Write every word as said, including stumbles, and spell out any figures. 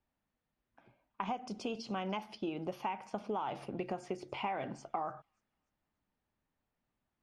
I had to teach my nephew the facts of life because his parents are